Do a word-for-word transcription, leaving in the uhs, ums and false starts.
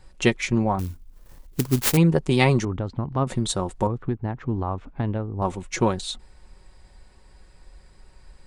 Objection one. It would seem that the angel does not love himself both with natural love and a love of choice.